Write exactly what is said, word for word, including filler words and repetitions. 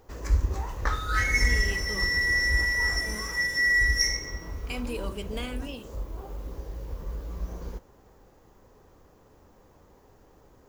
Thì ở em thì ở Việt Nam ấy.